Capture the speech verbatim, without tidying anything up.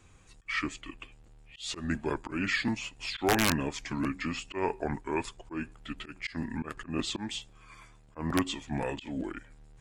shifted, sending vibrations strong enough to register on earthquake detection mechanisms hundreds of miles away.